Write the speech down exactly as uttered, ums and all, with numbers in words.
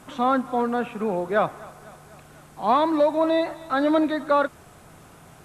सांझ पड़ना शुरू हो गया। आम लोगों ने अंजुमन के कार